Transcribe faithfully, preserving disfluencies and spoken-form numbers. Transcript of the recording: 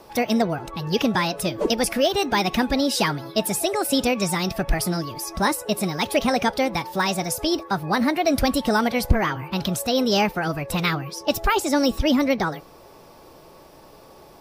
in the world, and you can buy it too. It was created by the company Xiaomi. It's a single-seater designed for personal use. Plus, it's an electric helicopter that flies at a speed of one hundred twenty kilometers per hour and can stay in the air for over ten hours. Its price is only three hundred dollars.